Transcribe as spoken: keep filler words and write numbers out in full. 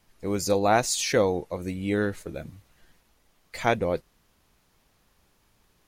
It was the last show of the year for them. Cadott